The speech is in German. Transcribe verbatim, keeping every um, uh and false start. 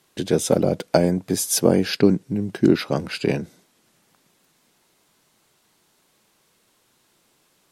Der Salat ein bis zwei Stunden im Kühlschrank stehen.